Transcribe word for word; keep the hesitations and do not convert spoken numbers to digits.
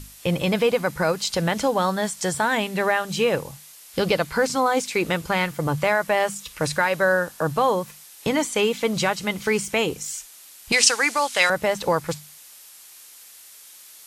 an innovative approach to mental wellness designed around you. You'll get a personalized treatment plan from a therapist, prescriber, or both in a safe and judgment-free space. Your Cerebral therapist or prescriber